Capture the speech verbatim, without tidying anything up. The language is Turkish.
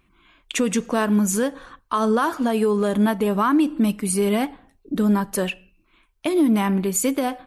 Çocuklarımızı Allah'la yollarına devam etmek üzere donatır. En önemlisi de